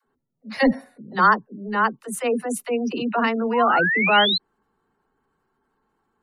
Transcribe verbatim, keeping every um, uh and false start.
not not the safest thing to eat behind the wheel. I T bars